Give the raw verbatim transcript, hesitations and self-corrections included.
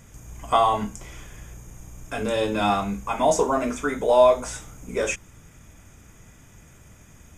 Um, and then um, I'm also running three blogs. You guys